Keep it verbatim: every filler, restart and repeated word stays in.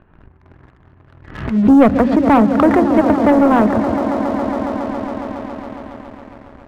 Сбер, посчитай, сколько тебе поставили лайков?